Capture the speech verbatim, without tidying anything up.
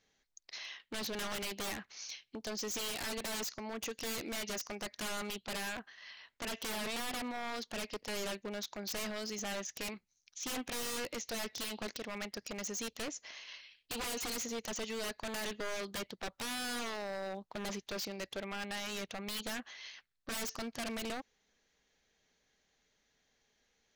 no es una buena idea. Entonces sí, agradezco mucho que me hayas contactado a mí para, para que habláramos, para que te diera algunos consejos, y sabes que siempre estoy aquí en cualquier momento que necesites. Igual si necesitas ayuda con algo de tu papá o con la situación de tu hermana y de tu amiga, puedes contármelo.